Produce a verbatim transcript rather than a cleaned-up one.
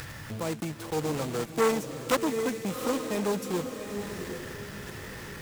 by the total number of days, double-click the fill handle to